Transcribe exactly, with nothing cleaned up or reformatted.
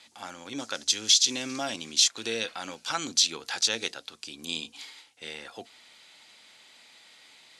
あの今からじゅうななねんまえに三宿であのパンの事業を立ち上げた時に、えー、